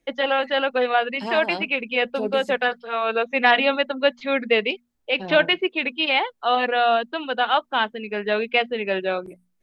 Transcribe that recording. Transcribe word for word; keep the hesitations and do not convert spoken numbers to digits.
चलो चलो कोई बात नहीं, हाँ छोटी हाँ, सी खिड़की है, छोटी तुमको सी। छोटा मतलब सिनारियो में तुमको छूट दे दी। एक हाँ छोटी सी खिड़की है और अ, तुम बताओ अब कहाँ से निकल जाओगे, कैसे निकल जाओगे?